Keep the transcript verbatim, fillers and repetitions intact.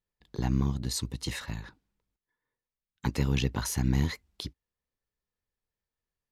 la mort de son petit frère. Interrogé par sa mère, qui